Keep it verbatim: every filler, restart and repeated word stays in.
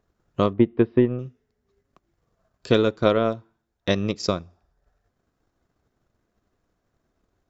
Robitussin, Calacara, and Nixon.